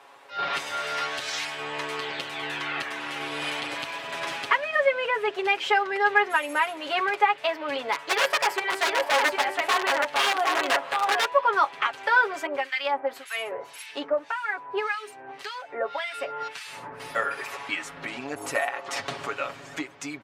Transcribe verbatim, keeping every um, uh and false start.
De Kinect Show, mi nombre es Marimar y mi gamer tag es muy linda. Y en esta ocasión les traigo un poco no, a todos nos encantaría ser superhéroes. Y con Power of Heroes, tú lo puedes ser. Earth is being attacked for the fifty